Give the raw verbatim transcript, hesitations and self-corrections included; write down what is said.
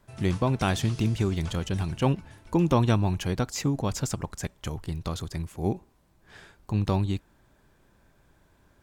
聯邦大選點票仍在進行中，工黨有望取得超過七十六席組建多數政府。工黨以